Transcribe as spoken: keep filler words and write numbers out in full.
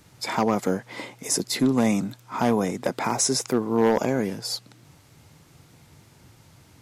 however, is a two-lane highway that passes through rural areas.